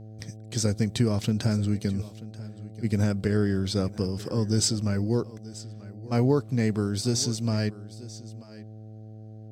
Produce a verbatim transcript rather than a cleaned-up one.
Because I think too oftentimes we can we can have barriers up of, oh, this is my work, my work neighbors, this is my